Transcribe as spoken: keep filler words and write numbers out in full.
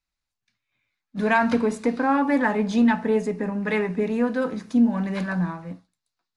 Durante queste prove la regina prese per un breve periodo il timone della nave.